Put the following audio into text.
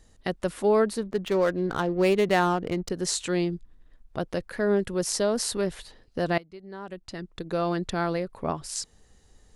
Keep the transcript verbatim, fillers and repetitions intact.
At the fords of the Jordan I waded out into the stream, but the current was so swift that I did not attempt to go entirely across.